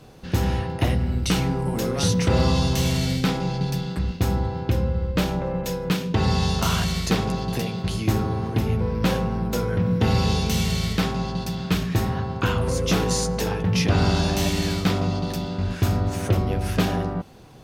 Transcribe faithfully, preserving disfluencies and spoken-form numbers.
And you were strong. I don't think you remember me. I was just a child from your family.